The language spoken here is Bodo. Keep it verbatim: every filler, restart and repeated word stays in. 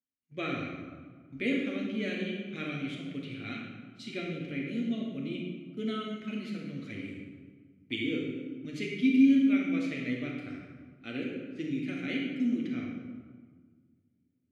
बा बे फालांगियारि भारानि सम्पथिहा सिगांनिफ्रायनो मावख'नि गोनां फार्निचार दंखायो। बेयो मोनसे गिदिर रां बासायनाय बाथ्रा आरो जोंनि थाखाय गोमोथाव।